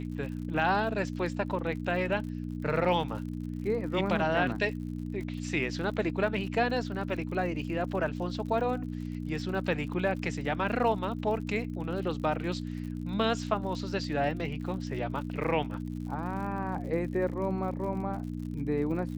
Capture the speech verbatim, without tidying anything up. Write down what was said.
La respuesta correcta era Roma. ¿Qué? ¿Roma y para mexicana? Darte... Sí, es una película mexicana, es una película dirigida por Alfonso Cuarón y es una película que se llama Roma porque uno de los barrios más famosos de Ciudad de México se llama Roma. Ah, es de Roma, Roma, de una